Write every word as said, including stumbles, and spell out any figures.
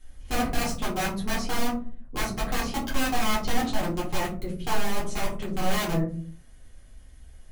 Here Mister Bunce was here was because he caught our attention with that few nights after the murder.